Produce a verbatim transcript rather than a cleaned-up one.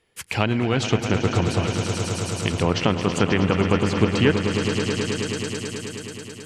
keinen U S-Schutz mehr bekommen soll. In Deutschland wird seitdem darüber diskutiert,